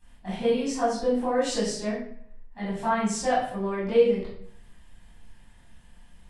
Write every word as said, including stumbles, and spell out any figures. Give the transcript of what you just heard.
a hideous husband for her sister, and a fine step for Lord David.